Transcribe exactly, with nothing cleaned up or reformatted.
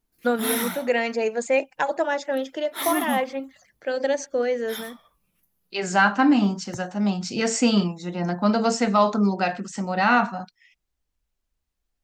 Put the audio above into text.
Nominho muito grande, aí você automaticamente cria coragem para outras coisas, né? Exatamente, exatamente. E assim, Juliana, quando você volta no lugar que você morava,